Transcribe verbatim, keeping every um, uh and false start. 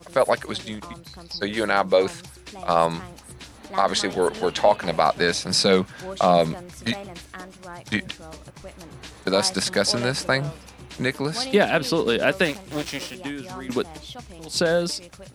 I felt like it was you, so you and I both um, obviously we're, we're talking about this, and so um, do, do, with us discussing this thing, Nicholas? Yeah, absolutely. I think what you should do is read what the manual says